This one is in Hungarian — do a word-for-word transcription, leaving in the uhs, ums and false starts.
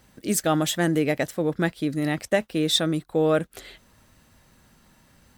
izgalmas vendégeket fogok meghívni nektek, és amikor